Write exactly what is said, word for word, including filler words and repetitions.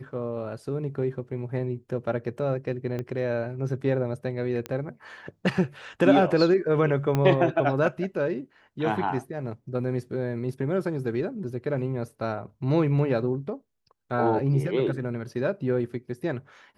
hijo, a su único hijo primogénito, para que todo aquel que en él crea no se pierda, mas tenga vida eterna. Te lo, ah, te lo Dios. digo, bueno, como, como datito ahí, yo fui Ajá. cristiano, donde mis, eh, mis primeros años de vida, desde que era niño hasta muy, muy adulto, ah, Ok. iniciando casi la universidad, yo ahí fui cristiano.